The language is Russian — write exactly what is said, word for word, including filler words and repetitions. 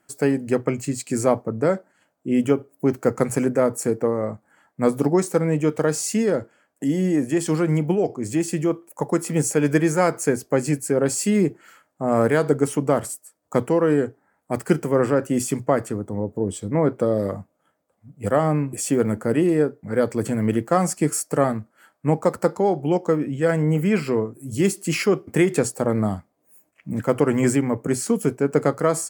стоит геополитический Запад, да, и идет попытка консолидации этого. Но с другой стороны идет Россия, и здесь уже не блок, здесь идет в какой-то степени солидаризация с позицией России а, ряда государств, которые открыто выражают ей симпатии в этом вопросе. Ну, это Иран, Северная Корея, ряд латиноамериканских стран. Но как такого блока я не вижу. Есть еще третья сторона, которая неизменно присутствует. Это как раз